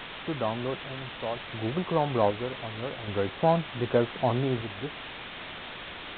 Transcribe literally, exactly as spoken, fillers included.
to download and install Google Chrome browser on your Android phone, because only with this